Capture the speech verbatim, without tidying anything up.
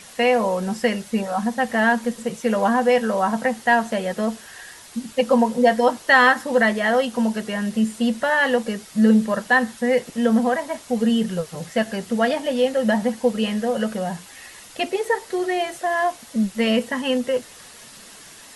feo, no sé, si vas a sacar, que si, si lo vas a ver, lo vas a prestar, o sea, ya todo, eh, como ya todo está subrayado y como que te anticipa lo que, lo importante. Entonces, lo mejor es descubrirlo, o sea, que tú vayas leyendo y vas descubriendo lo que vas. ¿Qué piensas tú de esa, de esa gente